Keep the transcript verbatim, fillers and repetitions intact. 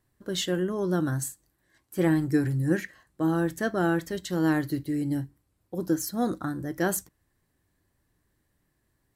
başarılı olamaz. Tren görünür, bağırta bağırta çalar düdüğünü. O da son anda gaz